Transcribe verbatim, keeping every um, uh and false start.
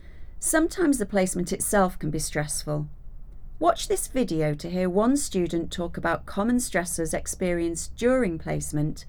Sometimes the placement itself can be stressful. Watch this video to hear one student talk about common stressors experienced during placement